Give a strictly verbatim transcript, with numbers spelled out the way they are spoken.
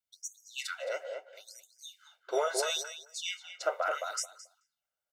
이래. 보온성이 참 많은 학생.